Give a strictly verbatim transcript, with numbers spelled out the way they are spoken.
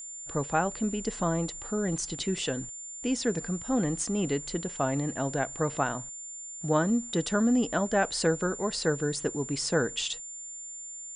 Profile can be defined per institution. These are the components needed to define an L D A P profile. one. Determine the L D A P server or servers that will be searched.